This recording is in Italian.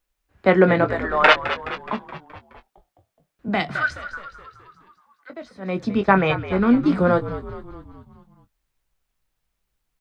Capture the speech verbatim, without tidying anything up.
Perlomeno per loro. Beh, le persone tipicamente non dicono